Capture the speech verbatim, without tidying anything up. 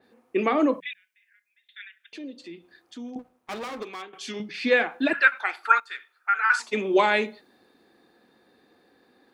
In my own opinion, they have missed an opportunity to allow the man to share. Let them confront him and ask him why